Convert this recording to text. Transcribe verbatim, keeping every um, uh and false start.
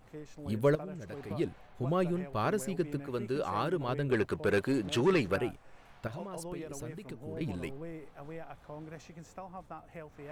இவ்வளவு நடக்கையில் ஹுமாயூன் பாரசீகத்துக்கு வந்து ஆறு மாதங்களுக்கு பிறகு ஜூலை வரை தஹமாஸ்பை சந்திக்க கூட இல்லை.